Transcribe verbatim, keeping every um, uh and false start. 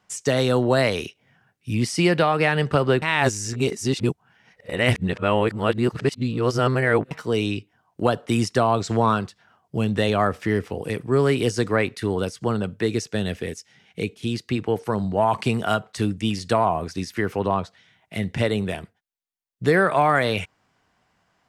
Stay away. You see a dog out in public, what these dogs want when they are fearful. It really is a great tool. That's one of the biggest benefits. It keeps people from walking up to these dogs, these fearful dogs, and petting them. There are a